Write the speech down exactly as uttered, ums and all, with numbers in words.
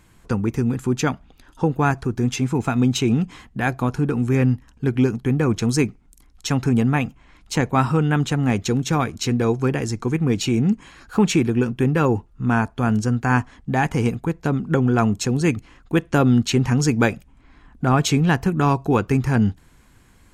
Tổng Bí thư Nguyễn Phú Trọng, hôm qua Thủ tướng Chính phủ Phạm Minh Chính đã có thư động viên lực lượng tuyến đầu chống dịch. Trong thư nhấn mạnh, trải qua hơn năm trăm ngày chống chọi chiến đấu với đại dịch covid mười chín, không chỉ lực lượng tuyến đầu mà toàn dân ta đã thể hiện quyết tâm đồng lòng chống dịch, quyết tâm chiến thắng dịch bệnh. Đó chính là thước đo của tinh thần